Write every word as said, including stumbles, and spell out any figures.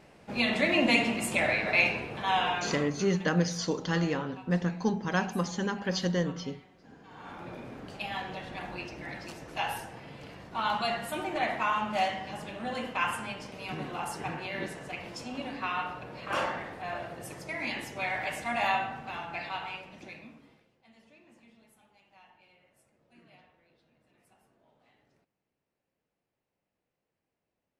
You know, dreaming big can be scary, right? Um, ser żieda mis-suq Taljan meta kkumparat mas-sena preċedenti. And there's no way to guarantee success. Uh, but something that I found that has been really fascinating to me over the last five years is I continue to have a pattern of this experience where I start out uh, by having a dream, and this dream is usually something that is completely out of reach and is inaccessible.